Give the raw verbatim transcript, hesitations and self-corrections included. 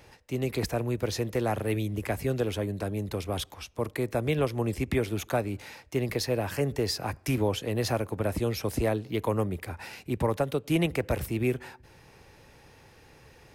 tiene que estar muy presente la reivindicación de los ayuntamientos vascos, porque también los municipios de Euskadi tienen que ser agentes activos en esa recuperación social y económica y, por lo tanto, tienen que percibir